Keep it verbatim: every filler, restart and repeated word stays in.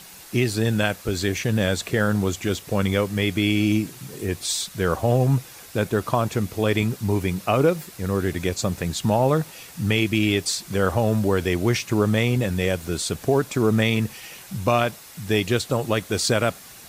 is in that position, as Karen was just pointing out. Maybe it's their home that they're contemplating moving out of in order to get something smaller. Maybe it's their home where they wish to remain and they have the support to remain, but they just don't like the setup